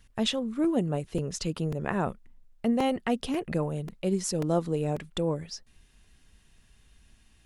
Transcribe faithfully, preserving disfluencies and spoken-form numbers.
I shall ruin my things taking them out, and then I can't go in, it is so lovely out of doors.